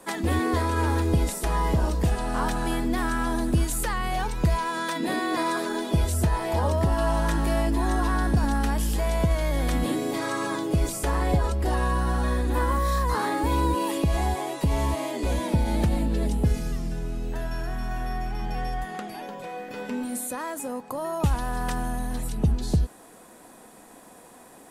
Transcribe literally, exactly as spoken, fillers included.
Sazokoa